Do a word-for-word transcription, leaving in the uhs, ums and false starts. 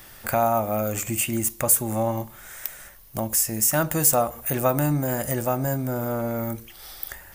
car euh, je l'utilise pas souvent. Donc c'est c'est un peu ça. Elle va même, elle va même euh,